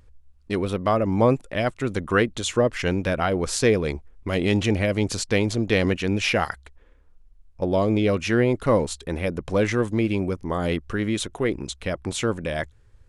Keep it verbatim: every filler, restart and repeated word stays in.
It was about a month after the Great Disruption that I was sailing, my engine having sustained some damage in the shock, along the Algerian coast, and had the pleasure of meeting with my previous acquaintance, Captain Servadac,